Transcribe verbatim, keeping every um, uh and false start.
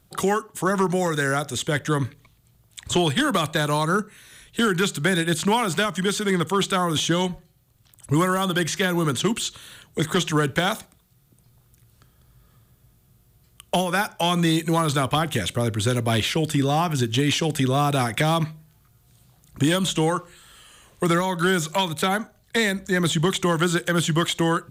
Court forevermore there at the Spectrum. So we'll hear about that honor here in just a minute. It's Nuanez Now. If you missed anything in the first hour of the show, we went around the Big Sky Women's Hoops with Krista Redpath. All of that on the Nuanez Now podcast, probably presented by Schulte Law. Visit j schulte law dot com. The M Store, where they're all grizz all the time, and the M S U Bookstore. Visit m s u bookstore